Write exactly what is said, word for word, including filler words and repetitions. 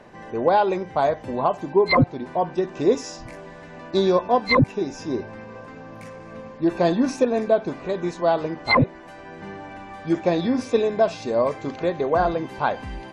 the wire link pipe, we'll have to go back to the object case. In your object case here, you can use cylinder to create this wire link pipe. You can use cylinder shell to create the wire link pipe.